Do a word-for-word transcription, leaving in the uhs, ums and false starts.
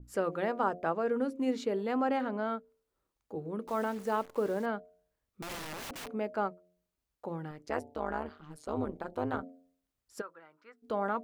सगळें वातावरणूच निर्शेल्लें मरे हांगां. कोण कोणाक जाप करना, मेळनात एकामेकांक, कोणाच्याच तोंडार हांसो म्हणटा तो ना. सगळ्यांचींच तोंडां